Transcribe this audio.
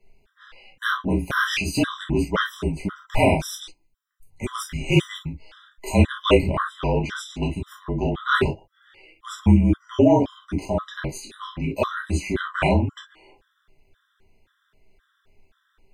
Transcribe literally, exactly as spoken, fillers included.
When fascism was rustling through the past, it was behaving kind of like an archaeologist looking for a gold idol. So you ignore the context of the other history around